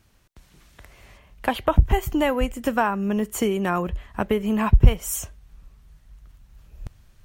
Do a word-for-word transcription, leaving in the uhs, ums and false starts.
Gall bopeth newid dy fam yn y tŷ nawr a bydd hi'n hapus.